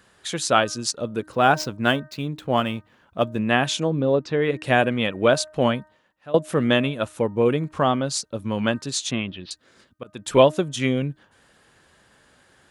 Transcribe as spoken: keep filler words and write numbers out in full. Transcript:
exercises of the class of nineteen twenty of the National Military Academy at West Point held for many a foreboding promise of momentous changes, but the twelfth of June